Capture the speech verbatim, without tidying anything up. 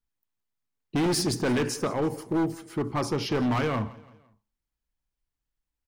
Dies ist der letzte Aufruf für Passagier Meier.